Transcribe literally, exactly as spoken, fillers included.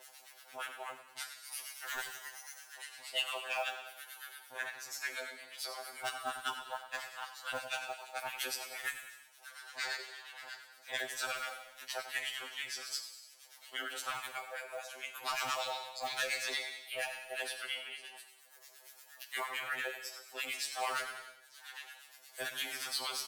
One more. Single cabin. When it's a single, so I'm not just a man. And it's the temptation of Jesus. We were just talking about that last week. Wow, it's amazing. Yeah, it is pretty amazing. You want me to read it? Please, Lord. That Jesus was